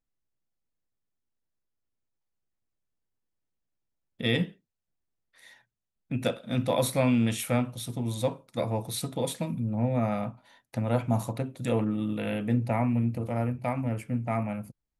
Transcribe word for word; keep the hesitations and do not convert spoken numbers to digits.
ايه؟ انت انت اصلا مش فاهم قصته بالظبط. لا، هو قصته اصلا ان هو كان رايح مع خطيبته دي او ال- بنت عمه اللي انت بتقول عليها بنت عمه، هي مش بنت عمه يعني.